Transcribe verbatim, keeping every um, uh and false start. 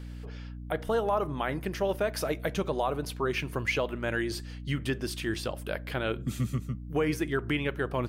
I play a lot of mind control effects. I, I took a lot of inspiration from Sheldon Menery's You Did This to Yourself deck, kind of ways that you're beating up your opponents